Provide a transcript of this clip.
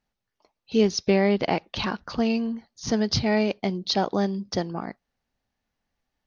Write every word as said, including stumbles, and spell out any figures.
He is buried at Kakling Cemetery in Jutland, Denmark.